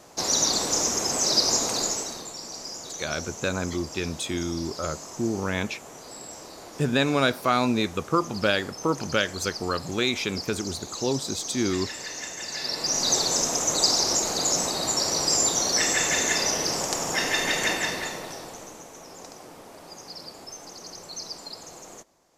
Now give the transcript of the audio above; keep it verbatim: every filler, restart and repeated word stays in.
This guy, but then I moved into uh, Cool Ranch. And then when I found the, the purple bag, the purple bag was like a revelation because it was the closest to